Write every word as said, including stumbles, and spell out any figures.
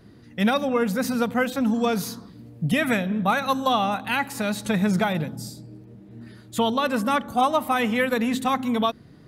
In other words, this is a person who was given by Allah access to His guidance. So Allah does not qualify here that He's talking about